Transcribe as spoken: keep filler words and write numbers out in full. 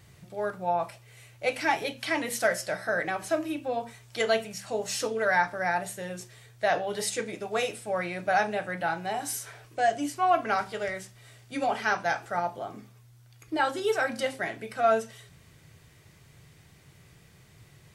boardwalk, it kind it kind of starts to hurt. Now, some people get like these whole shoulder apparatuses that will distribute the weight for you, but I've never done this. But these smaller binoculars, you won't have that problem. Now, these are different because